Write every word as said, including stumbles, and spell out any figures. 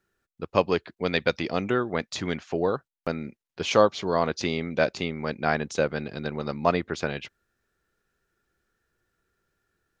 The public, when they bet the under, went two and four. When the sharps were on a team, that team went nine and seven. And then when the money percentage